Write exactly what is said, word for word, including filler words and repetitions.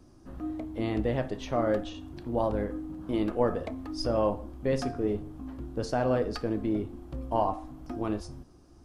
and they have to charge while they're in orbit. So basically, the satellite is going to be off when it's